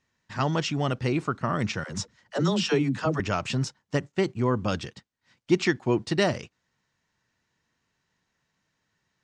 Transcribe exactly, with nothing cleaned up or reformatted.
how much you want to pay for car insurance, and they'll show you coverage options that fit your budget. Get your quote today